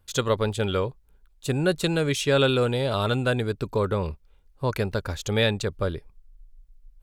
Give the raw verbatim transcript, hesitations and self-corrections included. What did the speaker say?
బహిష్ట ప్రపంచంలో చిన్న చిన్న విషయాలలోనే ఆనందాన్ని వెతుక్కోవడం ఒకింత కష్టమే అని చెప్పాలి.